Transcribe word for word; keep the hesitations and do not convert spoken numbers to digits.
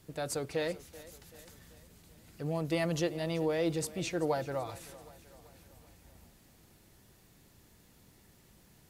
If that's okay. It won't damage it in any way. Just be sure to wipe it off.